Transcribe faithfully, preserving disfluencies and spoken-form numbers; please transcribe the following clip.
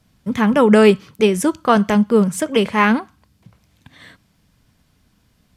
những tháng đầu đời để giúp con tăng cường sức đề kháng.